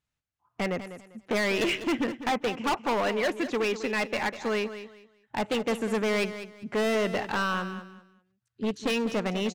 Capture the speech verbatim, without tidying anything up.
And it's, and it's very, I think, helpful in your situation. I th- actually, I think this is a very good um, I Ching divination